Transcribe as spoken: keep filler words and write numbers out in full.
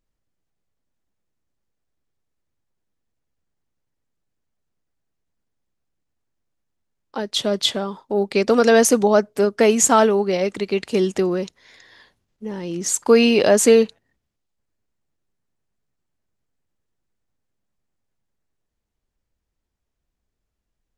अच्छा अच्छा। ओके, तो मतलब ऐसे बहुत कई साल हो गए हैं क्रिकेट खेलते हुए। नाइस। कोई ऐसे।